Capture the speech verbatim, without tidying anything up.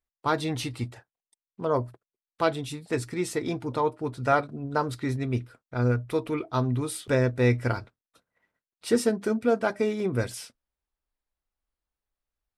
pagini citite. Mă rog, pagini citite scrise, input-output, dar n-am scris nimic. Totul am dus pe, pe ecran. Ce se întâmplă dacă e invers?